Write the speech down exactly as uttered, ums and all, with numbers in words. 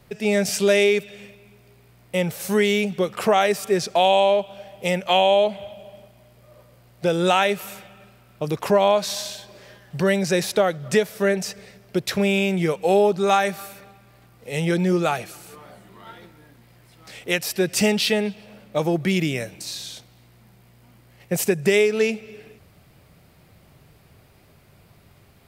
the enslaved and free, but Christ is all in all. The life of the cross brings a stark difference between your old life and your new life. It's the tension of obedience. It's the daily